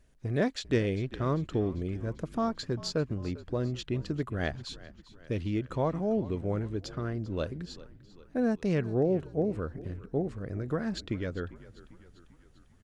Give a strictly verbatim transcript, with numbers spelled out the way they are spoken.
The next day Tom told me that the fox had suddenly plunged into the grass, that he had caught hold of one of its hind legs, and that they had rolled over and over in the grass together.